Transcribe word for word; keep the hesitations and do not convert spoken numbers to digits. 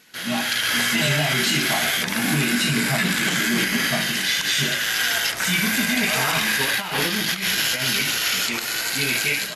另外，现在的计划我们会尽快的就是为计划进行实施。起步至今的时候，说大楼的路基首先也许施修，因为牵扯到